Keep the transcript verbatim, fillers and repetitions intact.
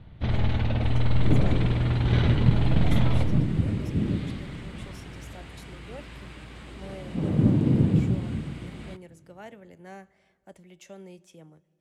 разговаривали на отвлеченные темы.